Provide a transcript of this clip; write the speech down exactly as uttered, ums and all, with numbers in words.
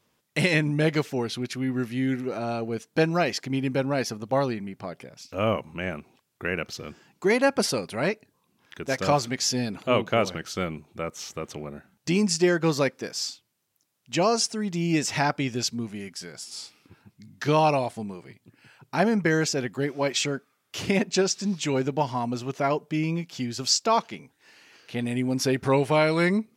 and Megaforce, which we reviewed uh, with Ben Rice, comedian Ben Rice of the Barley and Me podcast. Oh, man. Great episode. Great episodes, right? Good that stuff. Cosmic Sin. Oh, oh Cosmic boy. Sin. That's that's a winner. Dean's Dare goes like this. Jaws three D is happy this movie exists. God-awful movie. I'm embarrassed that a great white shark can't just enjoy the Bahamas without being accused of stalking. Can anyone say profiling?